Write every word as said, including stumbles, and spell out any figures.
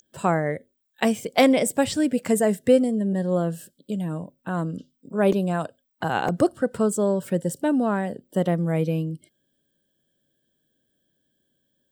part, I th- and especially because I've been in the middle of, you know, um, writing out uh, a book proposal for this memoir that I'm writing.